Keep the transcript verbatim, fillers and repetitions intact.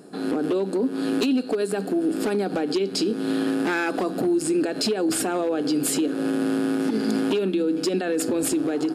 wadogo ili kuweza kufanya bajeti uh, kwa kuzingatia usawa wa jinsia. Hiyo ndio gender responsive budget.